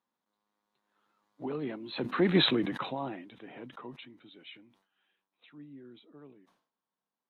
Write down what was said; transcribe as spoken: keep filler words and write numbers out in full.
Williams had previously declined the head coaching position three years earlier.